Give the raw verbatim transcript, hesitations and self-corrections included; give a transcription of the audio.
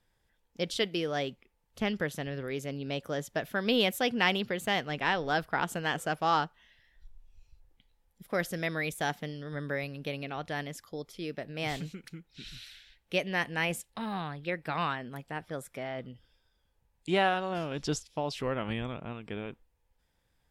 It should be like ten percent of the reason you make lists. But for me, it's like ninety percent. Like, I love crossing that stuff off. Of course, the memory stuff and remembering and getting it all done is cool too. But man, getting that nice, oh, you're gone. Like, that feels good. Yeah, I don't know. It just falls short on me. I don't, I don't get it.